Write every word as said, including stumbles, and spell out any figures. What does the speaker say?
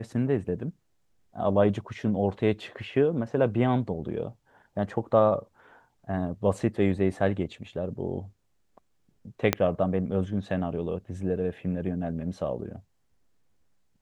Seni de izledim. Alaycı kuşun ortaya çıkışı mesela bir anda oluyor. Yani çok daha e, basit ve yüzeysel geçmişler bu. Tekrardan benim özgün senaryolu dizilere ve filmlere yönelmemi sağlıyor.